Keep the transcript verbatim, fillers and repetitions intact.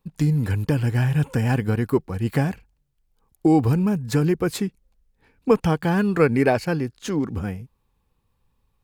तिन घन्टा लगाएर तयार गरेको परिकार ओभनमा जलेपछि म थकान र निराशाले चुर भएँ।